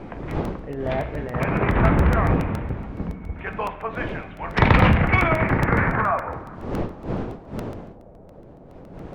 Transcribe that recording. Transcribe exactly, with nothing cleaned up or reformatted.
Relax, relax. Get those positions. We're being